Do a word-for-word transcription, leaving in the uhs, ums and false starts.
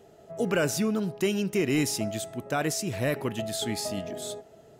O Brasil não tem interesse em disputar esse recorde de suicídios.